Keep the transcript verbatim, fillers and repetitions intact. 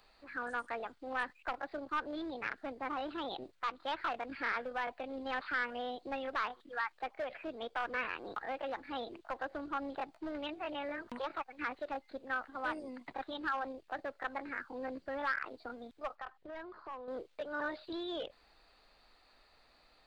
เฮาเนาะก็อยากรู้ว่ากองประชุมรอบนี้นี่นะเพิ่นจะได้ให้การแก้ไขปัญหาหรือว่าจะมีแนวทางในนโยบายที่ว่าจะเกิดขึ้นในตอนหน้านี่เอ้ยก็อยากให้กองประชุมรอบนี้ก็มุ่งเน้นไปในเรื่องแก้ไขปัญหาเศรษฐกิจเนาะเพราะว่าประเทศเฮาประสบกับปัญหาของเงินเฟ้อหลายช่วงนี้บวกกับเรื่องของเทคโนโลยี